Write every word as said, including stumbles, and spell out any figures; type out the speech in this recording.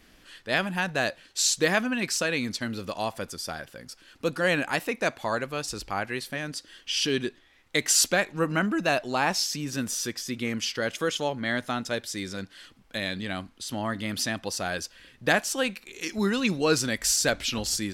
They haven't had that. They haven't been exciting in terms of the offensive side of things. But granted, I think that part of us as Padres fans should expect. Remember that last season's sixty game stretch. First of all, marathon type season, and you know, smaller game sample size. That's like it really was an exceptional season.